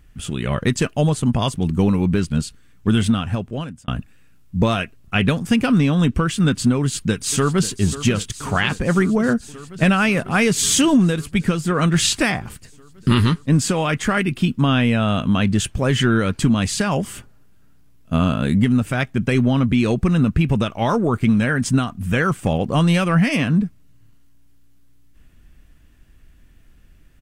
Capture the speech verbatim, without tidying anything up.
absolutely are. It's almost impossible to go into a business where there's not help wanted sign. But I don't think I'm the only person that's noticed that service is just crap everywhere. And I I assume that it's because they're understaffed. Mm-hmm. And so I try to keep my uh, my displeasure uh, to myself, uh, given the fact that they want to be open and the people that are working there, it's not their fault. On the other hand,